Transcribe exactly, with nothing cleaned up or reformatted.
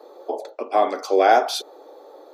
Upon the collapse